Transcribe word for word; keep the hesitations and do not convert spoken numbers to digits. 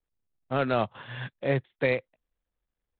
No, no. Este,